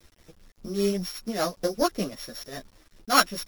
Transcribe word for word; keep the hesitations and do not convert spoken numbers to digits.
needs, you know, a working assistant, not just